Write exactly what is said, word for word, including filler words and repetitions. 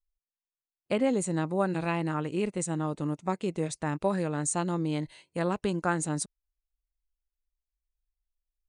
Edellisenä vuonna Raina oli irtisanoutunut vakityöstään Pohjolan Sanomien ja Lapin Kansan